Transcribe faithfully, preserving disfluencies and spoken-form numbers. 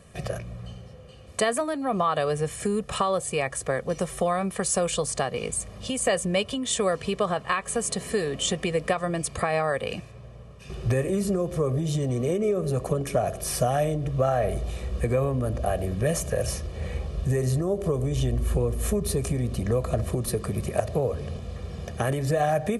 Desalin Ramato is a food policy expert with the Forum for Social Studies. He says making sure people have access to food should be the government's priority. There is no provision in any of the contracts signed by the government and investors. There is no provision for food security, local food security at all. And if there are people